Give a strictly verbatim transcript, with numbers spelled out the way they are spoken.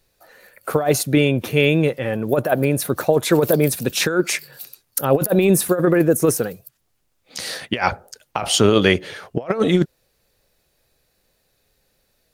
Christ being king and what that means for culture, what that means for the church, uh, what that means for everybody that's listening. Yeah, absolutely. Why don't you